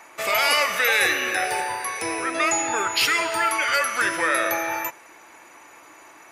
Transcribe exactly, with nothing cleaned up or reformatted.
Serving! Remember, children everywhere!